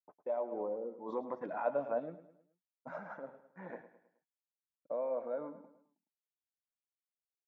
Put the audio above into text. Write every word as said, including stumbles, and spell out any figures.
وبتاع و- وظبط القعدة فاهم. اه فاهم.